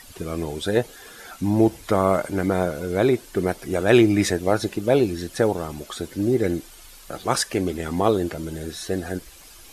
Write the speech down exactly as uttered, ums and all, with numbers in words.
tila nousee. Mutta nämä välittömät ja välilliset, varsinkin välilliset seuraamukset, niiden laskeminen ja mallintaminen, senhän